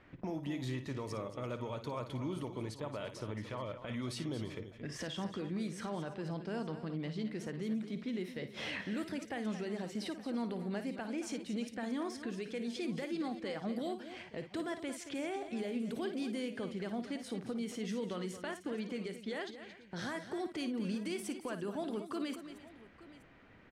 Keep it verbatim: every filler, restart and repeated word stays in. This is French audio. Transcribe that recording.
Moi, oublié que j'ai été dans un, un laboratoire à Toulouse, donc on espère bah, que ça va lui faire à lui aussi le même effet. Sachant que lui, il sera en apesanteur, donc on imagine que ça démultiplie l'effet. L'autre expérience, je dois dire, assez surprenante dont vous m'avez parlé, c'est une expérience que je vais qualifier d'alimentaire. En gros, Thomas Pesquet, il a eu une drôle d'idée quand il est rentré de son premier séjour dans l'espace pour éviter le gaspillage. Racontez-nous, l'idée c'est quoi? De rendre comestible